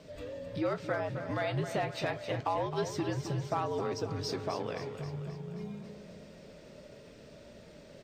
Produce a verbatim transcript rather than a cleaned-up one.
Your friend, Miranda Sackcheck, and all of the students and followers of Mister Fowler.